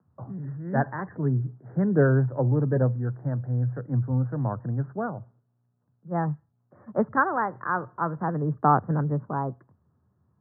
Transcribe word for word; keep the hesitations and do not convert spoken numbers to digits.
mm-hmm. that actually hinders a little bit of your campaigns for influencer marketing as well. Yeah. It's kind of like I, I was having these thoughts, and I'm just like,